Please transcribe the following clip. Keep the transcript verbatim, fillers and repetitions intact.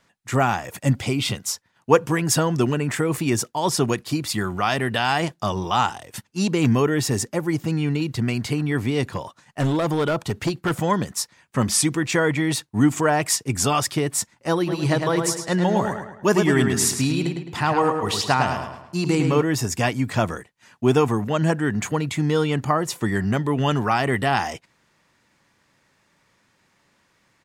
drive, and patience. What brings home the winning trophy is also what keeps your ride or die alive. eBay Motors has everything you need to maintain your vehicle and level it up to peak performance, from superchargers, roof racks, exhaust kits, L E D headlights, headlights, and more. Whether you're into speed, power, or style, eBay Motors has got you covered. With over one hundred twenty-two million parts for your number one ride or die,